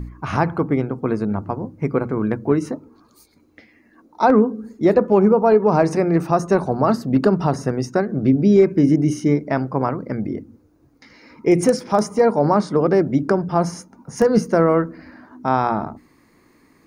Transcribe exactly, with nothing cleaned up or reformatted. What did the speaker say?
hard copy কিন্তু কলেজত নাপাব সেই কথাটো উল্লেখ কৰিছে আৰু ইয়াতে পঢ়িব পাৰিব higher secondary first year commerce BCom first semester BBA PGDCA MCom আৰু MBA HS first year commerce লগতে বিকম ফাৰ্ষ্ট সেমিষ্টাৰৰ